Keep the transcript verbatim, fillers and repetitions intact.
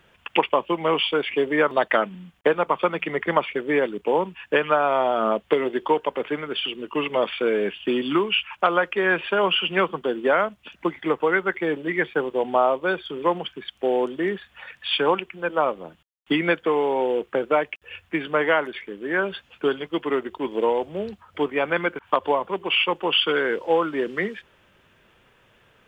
προσπαθούμε ως σχεδία να κάνουμε. Ένα από αυτά είναι και η μικρή μας σχεδία λοιπόν, ένα περιοδικό που απευθύνεται στους μικρούς μας ε, φίλους, αλλά και σε όσους νιώθουν παιδιά, που κυκλοφορεί εδώ και λίγες εβδομάδες στους δρόμους της πόλης σε όλη την Ελλάδα. Είναι το παιδάκι της μεγάλης σχεδίας, του ελληνικού περιοδικού δρόμου, που διανέμεται από ανθρώπους όπως ε, όλοι εμείς,